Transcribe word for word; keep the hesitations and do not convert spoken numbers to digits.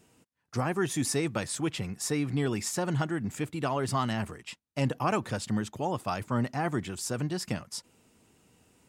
Drivers who save by switching save nearly seven hundred fifty dollars on average, and Auto customers qualify for an average of seven discounts.